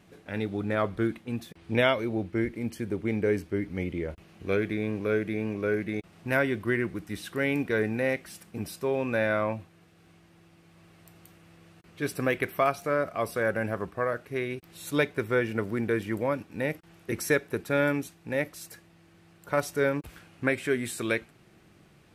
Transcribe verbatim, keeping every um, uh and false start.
and it will now boot into, now it will boot into the Windows Boot Media. Loading, loading, loading. Now you're greeted with this screen. Go next, install now. Just to make it faster, I'll say I don't have a product key. Select the version of Windows you want, next. Accept the terms, next. Custom. Make sure you select